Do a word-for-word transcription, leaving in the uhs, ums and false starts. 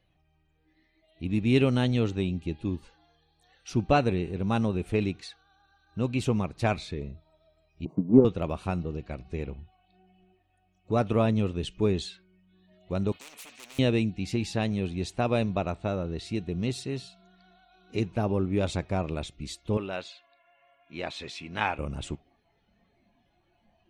Y vivieron años de inquietud. Su padre, hermano de Félix, no quiso marcharse y siguió trabajando de cartero. Cuatro años después, cuando tenía veintiséis años y estaba embarazada de siete meses, Eta volvió a sacar las pistolas y asesinaron a su